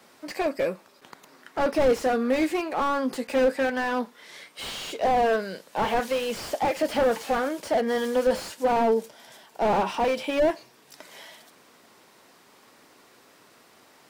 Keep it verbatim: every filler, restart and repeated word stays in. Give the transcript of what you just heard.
What's Coco? Okay, so moving on to Coco now. Um, I have these Exoterra plant and then another swell uh, hide here.